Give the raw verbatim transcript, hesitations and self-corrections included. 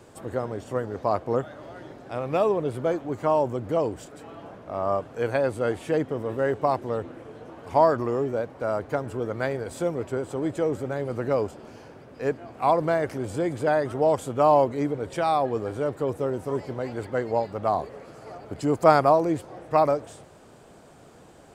It's become extremely popular. And another one is a bait we call the Ghost. Uh, it has a shape of a very popular hard lure that uh, comes with a name that's similar to it, so we chose the name of the Ghost. It automatically zigzags, walks the dog. Even a child with a Zebco thirty-three can make this bait walk the dog. But you'll find all these products